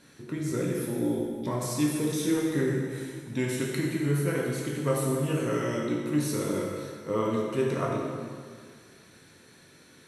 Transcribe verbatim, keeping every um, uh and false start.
Puis, euh, il faut penser, il faut être sûr que de ce que tu veux faire et de ce que tu vas fournir euh, de plus euh, euh, peut-être adéquat.